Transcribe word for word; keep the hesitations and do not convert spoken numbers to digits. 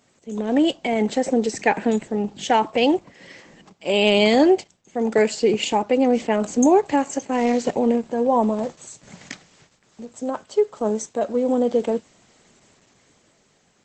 Say, Mommy and Cheslin just got home from shopping and from grocery shopping, and we found some more pacifiers at one of the Walmarts. It's not too close, but we wanted to go